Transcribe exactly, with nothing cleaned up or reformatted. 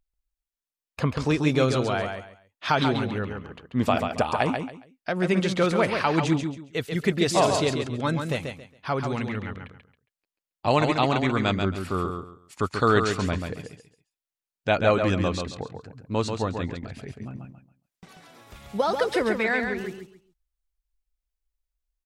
completely goes away, how do you want to be remembered? I mean, if I die, everything just goes away. How would you, if you could be associated with one thing, how would you want to be remembered? I want to be, I want to be remembered for, for courage for my faith. That, that would be the most important thing. Most important thing is my faith in my mind. Welcome to Rivera and Reed.